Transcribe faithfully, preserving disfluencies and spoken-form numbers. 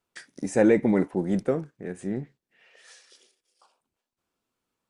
Y sale como el juguito y así.